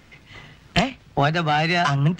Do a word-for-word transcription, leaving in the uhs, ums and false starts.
ഓന്റെ ഭാര്യ അങ്ങനത്തെ